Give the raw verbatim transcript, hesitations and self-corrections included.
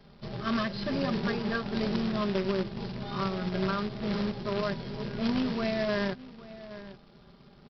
I'm actually afraid of living on the woods, on the mountains, or anywhere